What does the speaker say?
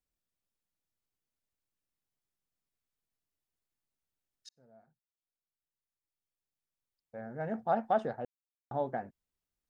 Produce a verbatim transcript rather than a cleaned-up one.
是的，对，感觉滑滑雪还，然后感